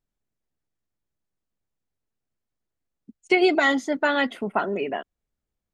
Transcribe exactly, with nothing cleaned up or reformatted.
就一般是放在厨房里的。